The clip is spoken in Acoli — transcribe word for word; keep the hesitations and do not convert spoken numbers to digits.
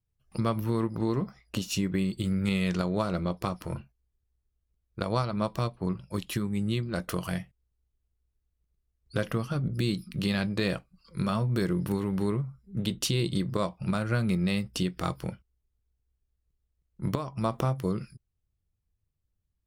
ma buruburu kicibo i nge lawala ma papul. Lawala ma papul ocung i nyim latuke. Latuke abic gin adek ma obedo buruburu gitye i bok ma rangine tye papul. Bok ma papul